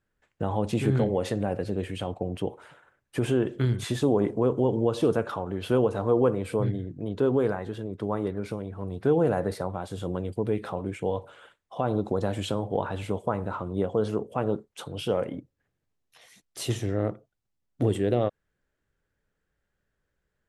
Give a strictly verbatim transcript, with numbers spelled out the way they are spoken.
然后继续跟我现在的这个学校工作。就是嗯其实我我我我是有在考虑，所以我才会问你说嗯你你对未来，就是你读完研究生以后，你对未来的想法是什么？你会不会考虑说换一个国家去生活，还是说换一个行业，或者是换一个城市而已？其实我觉得。